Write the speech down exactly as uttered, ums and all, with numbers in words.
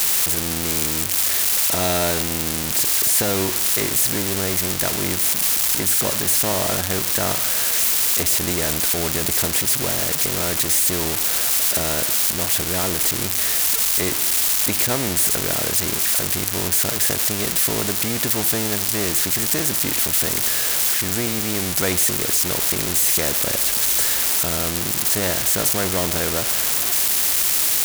as a knee, and so it's really amazing that we've we've got this far, and I hope that Italy and all the other countries where gay marriage is still uh, not a reality, it becomes a reality and people start accepting it for the beautiful thing that it is, because it is a beautiful thing. We should really be embracing it, not being scared by it. Um, so yeah, so that's my rant over.